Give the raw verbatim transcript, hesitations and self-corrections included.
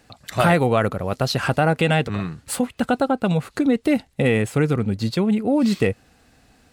介護があるから私働けないとか、はい、そういった方々も含めて、えー、それぞれの事情に応じて